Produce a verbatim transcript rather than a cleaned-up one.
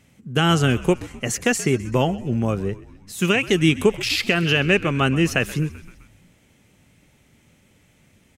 Dans un couple, est-ce que c'est bon ou mauvais? C'est vrai qu'il y a des couples qui chicanent jamais, puis à un moment donné, ça finit.